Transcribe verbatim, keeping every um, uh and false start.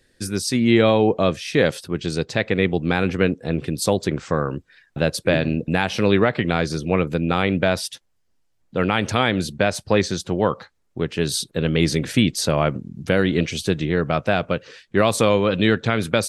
is the C E O of Shift, which is a tech-enabled management and consulting firm that's been nationally recognized as one of the nine best, or nine times best places to work, which is an amazing feat. So I'm very interested to hear about that. But you're also a New York Times best